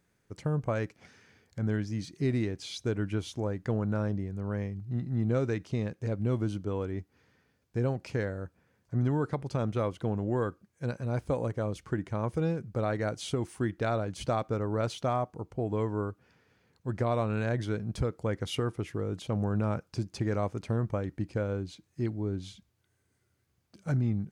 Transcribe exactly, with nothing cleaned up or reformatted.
the turnpike, and there's these idiots that are just like going ninety in the rain. You, you know they can't, they have no visibility. They don't care. I mean, there were a couple times I was going to work, and, and I felt like I was pretty confident, but I got so freaked out, I'd stopped at a rest stop or pulled over or got on an exit and took like a surface road somewhere not to, to get off the turnpike because it was, I mean,